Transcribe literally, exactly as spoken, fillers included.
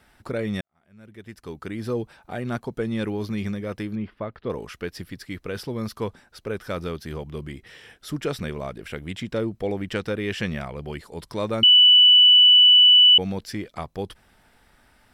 Ukrajine energetickou krízou aj nakopenie rôznych negatívnych faktorov špecifických pre Slovensko z predchádzajúcich období. Súčasnej vláde však vyčítajú polovičaté riešenia alebo ich odkladanie pomoci a podpory